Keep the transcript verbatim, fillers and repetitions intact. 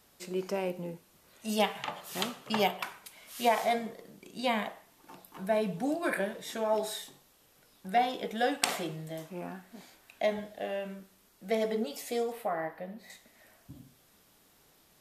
Faciliteit nu. Ja. ja, ja, ja, en ja, wij boeren zoals wij het leuk vinden. Ja. En um, we hebben niet veel varkens,